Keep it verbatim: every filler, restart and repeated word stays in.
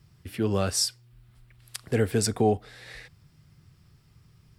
fuel lusts that are physical.